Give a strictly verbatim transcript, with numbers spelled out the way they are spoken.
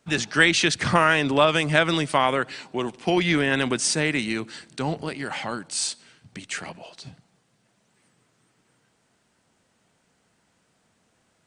this gracious, kind, loving Heavenly Father would pull you in and would say to you, don't let your hearts be troubled.